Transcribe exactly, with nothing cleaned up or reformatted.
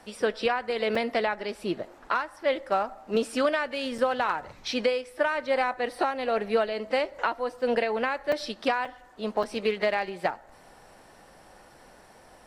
disociat de elementele agresive. Astfel că misiunea de izolare și de extragere a persoanelor violente a fost îngreunată și chiar imposibil de realizat.